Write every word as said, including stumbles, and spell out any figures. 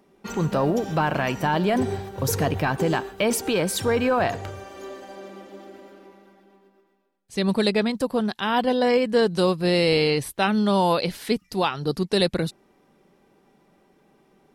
punto u barra Italian o scaricate la S B S Radio app. Siamo in collegamento con Adelaide, dove stanno effettuando tutte le procedure